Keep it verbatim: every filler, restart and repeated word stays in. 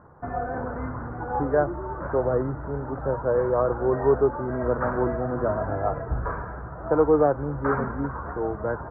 ठीक है। तो भाई सीन कुछ ऐसा है यार, वोल्वो तो थी नहीं वरना वोल्वो में जाना है यार। चलो कोई बात नहीं, ये होगी तो बैठ